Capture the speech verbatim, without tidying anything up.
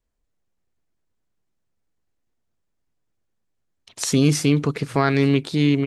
Sim, sim, porque foi um anime que me